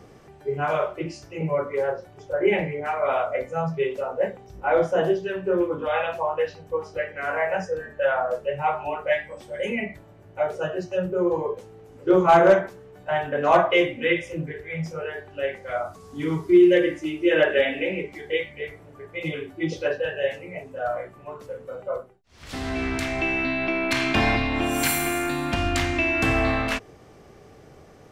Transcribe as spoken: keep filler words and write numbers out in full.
we have a fixed thing what we have to study and we have uh, exams based on that. I would suggest them to join a foundation course like Narayana so that uh, they have more time for studying, and I would suggest them to do hard work and not take breaks in between so that like uh, you feel that it's easier at the ending. If you take breaks in between, you will feel stressed at the ending and uh, it won't work out.